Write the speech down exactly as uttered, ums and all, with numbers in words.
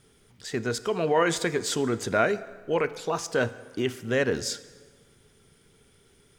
See, this got my Warriors ticket sorted today. What a cluster if that is.